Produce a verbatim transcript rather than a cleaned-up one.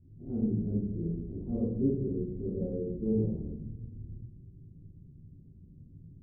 Um, and you know, and how it differs for various storylines.